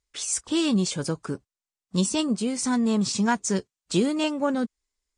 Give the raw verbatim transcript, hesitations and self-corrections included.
ピスケーに所属。にせんじゅうさんねんしがつ、じゅうねんごの